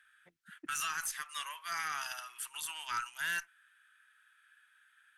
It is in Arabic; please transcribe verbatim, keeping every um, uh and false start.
كذا واحد صاحبنا رابع آه، في نظم ومعلومات.